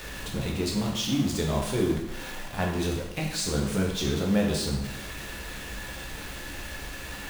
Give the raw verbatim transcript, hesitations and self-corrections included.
It is much used in our food and is of excellent virtue as a medicine.